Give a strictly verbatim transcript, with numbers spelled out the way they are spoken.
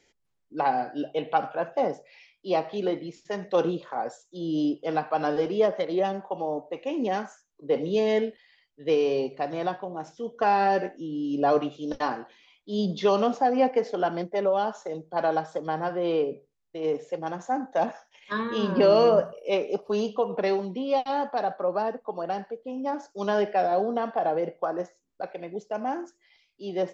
la, el pan francés. Y aquí le dicen torrijas. Y en la panadería serían como pequeñas, de miel, de canela con azúcar y la original. Y yo no sabía que solamente lo hacen para la semana de, de Semana Santa. Ah. Y yo eh, fui y compré un día para probar, como eran pequeñas, una de cada una para ver cuál es la que me gusta más. Y después